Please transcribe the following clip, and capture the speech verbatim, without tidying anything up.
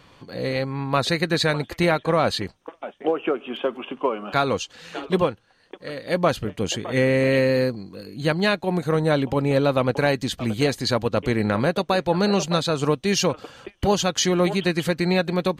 Ε, μας έχετε σε ανοιχτή ακρόαση? Όχι, όχι, σε ακουστικό είμαι. Καλώς. Λοιπόν, ε, εν πάση περιπτώσει, ε, για μια ακόμη χρονιά λοιπόν η Ελλάδα μετράει τις πληγές της από τα πύριννα μέτωπα. Επομένως, να σας ρωτήσω πώς αξιολογείτε τη φετινή αντιμετω...